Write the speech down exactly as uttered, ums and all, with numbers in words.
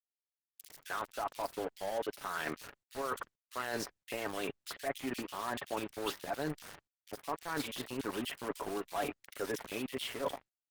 Nonstop hustle all the time. Work, friends, family, expect you to be on twenty-four seven. But sometimes you just need to reach for a Coors Light because it's made to chill.